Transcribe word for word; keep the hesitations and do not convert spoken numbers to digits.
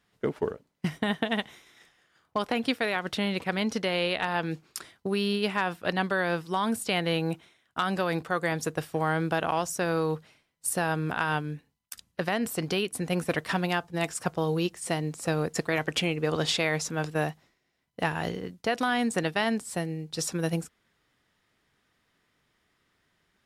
go for it. Well, thank you for the opportunity to come in today. Um, we have a number of longstanding ongoing programs at the Forum, but also some um, events and dates and things that are coming up in the next couple of weeks. And so it's a great opportunity to be able to share some of the uh, deadlines and events and just some of the things.